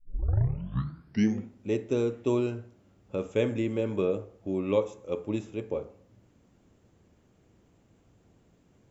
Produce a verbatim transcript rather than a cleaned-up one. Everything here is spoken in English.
Kim later told her family member, who lodged a police report.